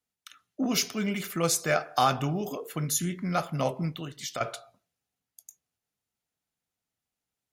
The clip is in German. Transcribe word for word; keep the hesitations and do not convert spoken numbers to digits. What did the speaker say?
Ursprünglich floss der Adour von Süden nach Norden durch die Stadt.